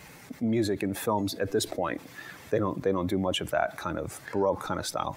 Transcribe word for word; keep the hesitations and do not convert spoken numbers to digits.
music and films at this point. They don't they don't do much of that kind of Baroque kind of style.